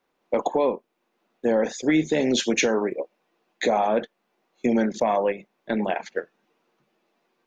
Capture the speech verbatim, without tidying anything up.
A quote, "There are three things which are real: God, human folly, and laughter."